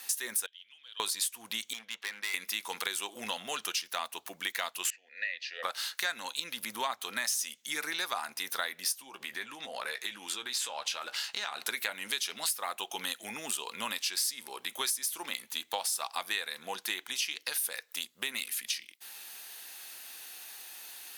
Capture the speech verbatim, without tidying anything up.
L'esistenza di numerosi studi indipendenti, compreso uno molto citato pubblicato su Nature, che hanno individuato nessi irrilevanti tra i disturbi dell'umore e l'uso dei social, e altri che hanno invece mostrato come un uso non eccessivo di questi strumenti possa avere molteplici effetti benefici.